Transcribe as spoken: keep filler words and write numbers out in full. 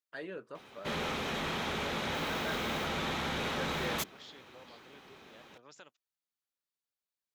أيوه تحفة، أنا أنا فعلًا بجد يعني وش اللي هو مهضوم الدنيا، يعني أنت مثلًا